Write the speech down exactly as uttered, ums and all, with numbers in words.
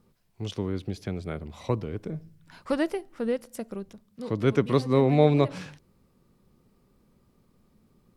Можливо, є зміст, я не знаю, там, ходити. Ходити? Ходити – це круто. Ну, ходити просто умовно.